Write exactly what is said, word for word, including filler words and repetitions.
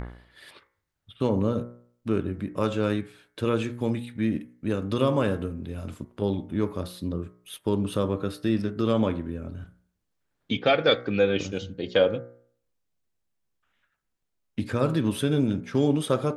Sonra böyle bir acayip trajikomik bir ya dramaya döndü yani futbol yok aslında spor müsabakası değil de drama gibi yani. Icardi hakkında ne düşünüyorsun peki abi? Icardi bu senenin çoğunu sakat